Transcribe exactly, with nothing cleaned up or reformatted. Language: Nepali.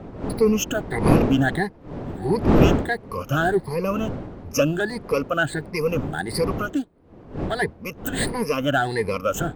वस्तुनिष्ठ प्रमाण बिनाका भूत प्रेतका कथाहरू फैलाउने जङ्गली कल्पना शक्ति हुने मानिसहरूप्रति मलाई वितृष्णा जागेर आउने गर्दछ।